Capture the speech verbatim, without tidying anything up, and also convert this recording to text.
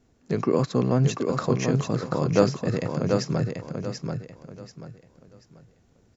The group also launched a culture course for adults at the end of this month.